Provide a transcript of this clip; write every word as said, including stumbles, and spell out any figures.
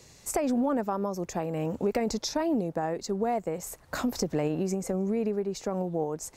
Stage one of our muzzle training, we're going to train Nubo to wear this comfortably using some really, really strong awards.